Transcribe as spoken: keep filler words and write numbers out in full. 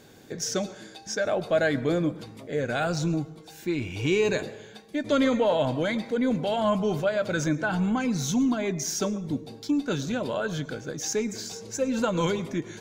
edição será o paraibano Erasmo Ferreira. E Toninho Borbo, hein? Toninho Borbo vai apresentar mais uma edição do Quintas Dialógicas, às seis, seis da noite,